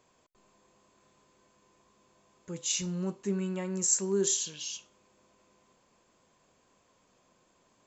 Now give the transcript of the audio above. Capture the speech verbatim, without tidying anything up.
почему ты меня не слышишь